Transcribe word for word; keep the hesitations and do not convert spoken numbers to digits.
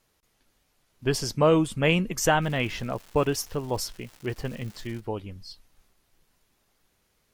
This is Mo's main examination of Buddhist philosophy, written in two volumes.